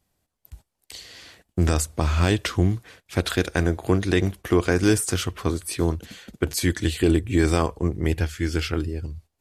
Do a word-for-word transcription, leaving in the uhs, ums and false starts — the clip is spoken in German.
Das Bahaitum vertritt eine grundlegend pluralistische Position bezüglich religiöser und metaphysischer Lehren.